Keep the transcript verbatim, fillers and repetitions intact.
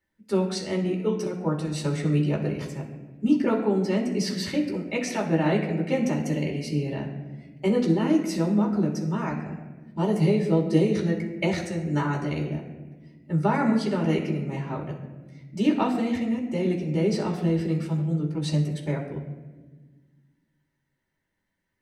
TikToks en die ultrakorte social media berichten. Microcontent is geschikt om extra bereik en bekendheid te realiseren. En het lijkt zo makkelijk te maken, maar het heeft wel degelijk echte nadelen. En waar moet je dan rekening mee houden? Die afwegingen deel ik in deze aflevering van honderd procent Expertpod.